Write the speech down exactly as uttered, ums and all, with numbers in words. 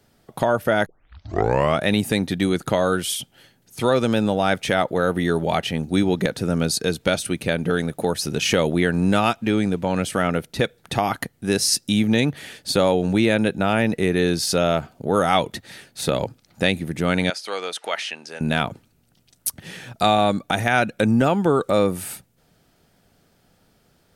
Carfax, anything to do with cars, throw them in the live chat wherever you're watching. We will get to them as, as best we can during the course of the show. We are not doing the bonus round of Tip Talk this evening. So when we end at nine, it is uh, we're out. So thank you for joining us. Throw those questions in now. Um, I had a number of